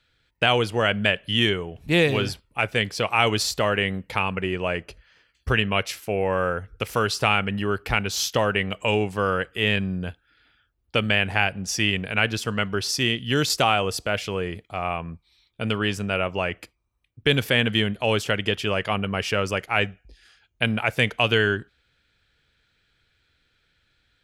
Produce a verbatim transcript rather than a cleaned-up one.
that was where I met you. Yeah. Was, I think, so I was starting comedy like pretty much for the first time, and you were kind of starting over in the Manhattan scene. And I just remember seeing your style especially, um, and the reason that I've like been a fan of you and always try to get you like onto my shows. Like I, and I think other